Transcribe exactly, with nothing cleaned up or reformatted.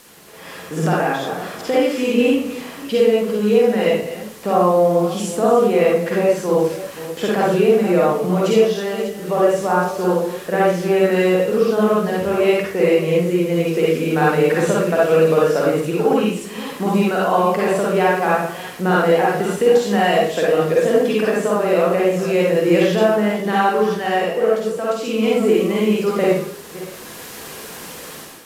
z baraża. W tej chwili pielęgnujemy tą historię Kresów, przekazujemy ją młodzieży w Bolesławcu, realizujemy różnorodne projekty, między innymi w tej chwili mamy Kresowy Patrol Bolesławieckich Ulic, mówimy o kresowiakach, mamy artystyczne, przegląd piosenki kresowej organizujemy, wyjeżdżamy na różne uroczystości, między innymi tutaj